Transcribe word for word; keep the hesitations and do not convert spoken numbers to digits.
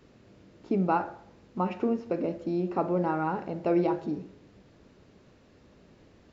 Kimbap Mushroom Spaghetti Carbonara and Teriyaki